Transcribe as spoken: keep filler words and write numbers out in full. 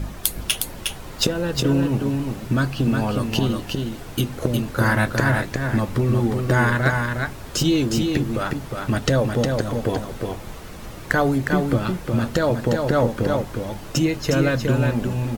Jaladunu makimoloki ikunkarata mapulu tara tie wipipa mateo pok kawi pipa mateo pok tie jaladunu